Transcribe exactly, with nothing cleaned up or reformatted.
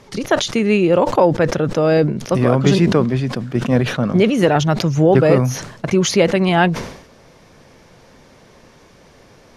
tridsaťštyri rokov, Petr, to je... To, jo, akože, beží to, beží to pekne rýchle. No. Nevyzeráš na to vôbec. Ďakujem. A ty už si aj tak nejak